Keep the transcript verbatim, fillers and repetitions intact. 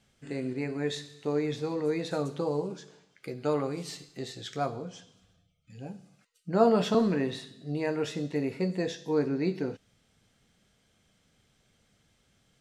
En griego es tois dolois autoos, que dolois es esclavos, ¿verdad? No a los hombres, ni a los inteligentes o eruditos,